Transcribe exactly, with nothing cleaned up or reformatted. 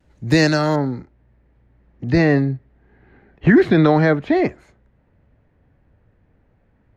then um, then Houston don't have a chance.